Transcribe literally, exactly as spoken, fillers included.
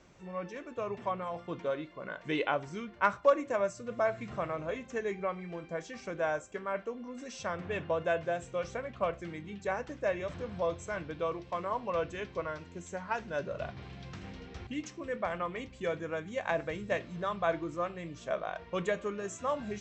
مراجعه به داروخانه ها خودداری کنند. وی افزود اخباری توسط برخی کانال های تلگرامی منتشر شده است که مردم روز شنبه با در دست داشتن کارت ملی جهت دریافت واکسن به داروخانه ها مراجعه کنند که صحت ندارد. هیچ گونه برنامه پیاده روی اربعین در ایران برگزار نمی شود. حجت الاسلام